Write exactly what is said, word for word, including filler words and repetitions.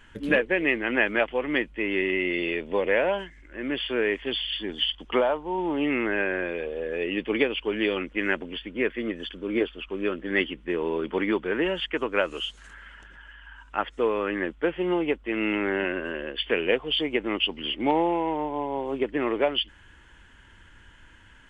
Okay. Ναι, δεν είναι, ναι. Με αφορμή τη Βορεά, εμείς η θέση του κλάδου είναι η λειτουργία των σχολείων, την αποκλειστική ευθύνη της λειτουργίας των σχολείων την έχει το Υπουργείο Παιδείας και το κράτος. Αυτό είναι υπεύθυνο για την στελέχωση, για τον εξοπλισμό, για την οργάνωση.